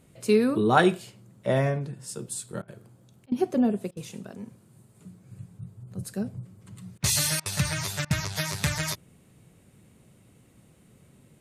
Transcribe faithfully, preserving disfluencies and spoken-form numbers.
to like and subscribe. And hit the notification button. Let's go.